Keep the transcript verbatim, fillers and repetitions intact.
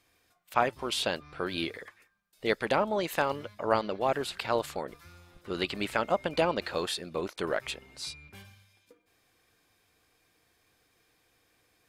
five percent per year. They are predominantly found around the waters of California, though they can be found up and down the coast in both directions.